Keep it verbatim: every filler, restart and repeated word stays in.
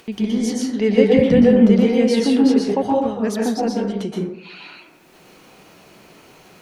L'Église, l'évêque donne une délégation de ses propres responsabilités.